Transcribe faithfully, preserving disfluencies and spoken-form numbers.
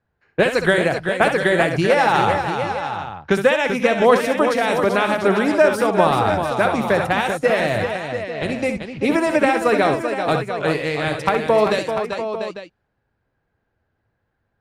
That's, that's a great, that's a great, that's a great idea. Because then I could get more super chats, but not have to read them so much. That'd be fantastic. Anything, even if it has like a, a, a, a typo that.